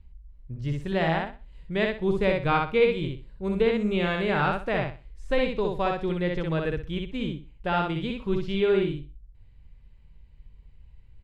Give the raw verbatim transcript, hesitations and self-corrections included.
जिसलै में कुसै गाह्कै गी उं'दे ञ्याणे आस्तै स्हेई तोह्फा चुनने च मदद कीती तां मिगी खुशी होई।